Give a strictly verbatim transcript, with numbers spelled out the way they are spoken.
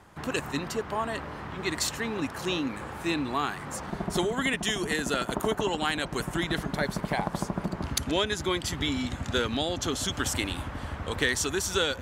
Put a thin tip on it, you can get extremely clean, thin lines. So what we're gonna do is a, a quick little lineup with three different types of caps. One is going to be the Molotow Super Skinny. Okay, so this is a